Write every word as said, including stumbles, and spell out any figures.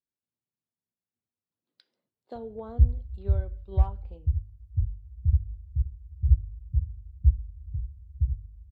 The one you're blocking.